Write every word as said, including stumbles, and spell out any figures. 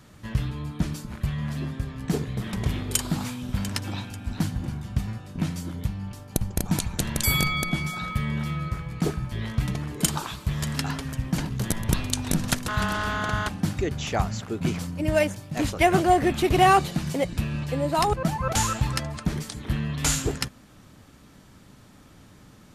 Good shot, Spooky. Anyways, you should definitely go check it out. And, it, and there's always...